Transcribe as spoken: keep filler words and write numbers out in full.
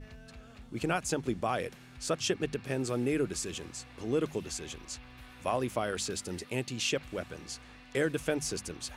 We cannot simply buy it. Such shipment depends on NATO decisions, political decisions, volley fire systems, anti-ship weapons, air defense systems,